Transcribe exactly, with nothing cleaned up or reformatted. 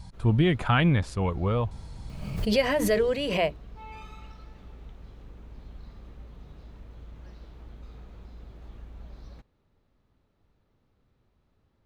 It will be a kindness, so it will. यह जरूरी है.